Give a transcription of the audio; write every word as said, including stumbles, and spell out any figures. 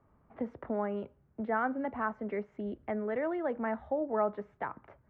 At this point, John's in the passenger seat, and literally, like, my whole world just stopped.